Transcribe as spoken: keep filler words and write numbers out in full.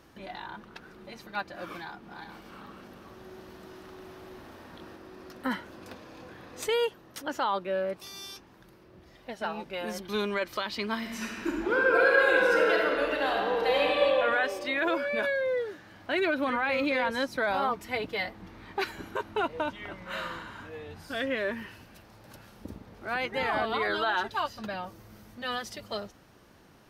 Yeah. They just forgot to open up. I don't know. Uh, see? That's all good. It's all good. This blue and red flashing lights. Arrest you? No. I think there was one right here on this row. I'll take it. If you move this. Right here. Right there no, on your left. What you're talking about. No, that's too close.